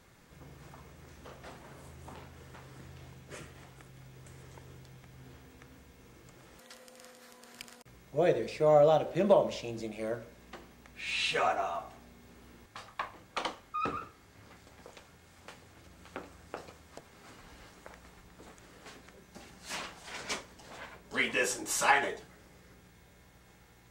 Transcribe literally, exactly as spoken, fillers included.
Boy, there sure are a lot of pinball machines in here. Shut up. Read this and sign it.